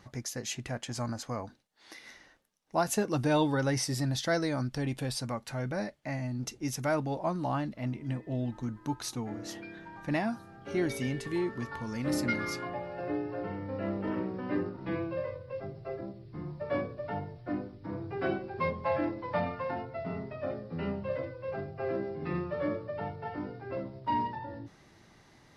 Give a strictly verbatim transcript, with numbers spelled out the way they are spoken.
topics that she touches on as well. Lights at Lavelle releases in Australia on thirty-first of October and is available online and in all good bookstores. For now, here is the interview with Paulina Simmons.